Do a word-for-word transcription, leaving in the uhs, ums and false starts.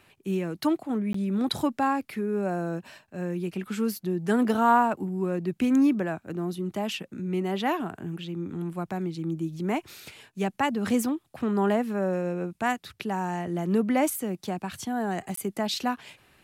Et euh, tant qu'on ne lui montre pas qu'il euh, euh, y a quelque chose de, d'ingrat ou euh, de pénible dans une tâche ménagère, donc j'ai, on ne voit pas mais j'ai mis des guillemets, il n'y a pas de raison qu'on n'enlève euh, pas toute la, la noblesse qui appartient à, à ces tâches-là.